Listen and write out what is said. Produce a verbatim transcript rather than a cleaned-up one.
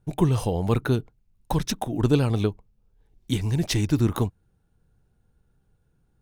നമുക്കുള്ള ഹോംവർക്ക് കുറച്ച് കൂടുതലാണല്ലോ. എങ്ങനെ ചെയ്തു തീർക്കും?